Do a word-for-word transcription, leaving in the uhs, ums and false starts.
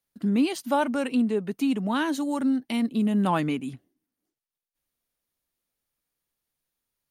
It meast warber yn de betiidemoarnsoeren en yn 'e neimiddei.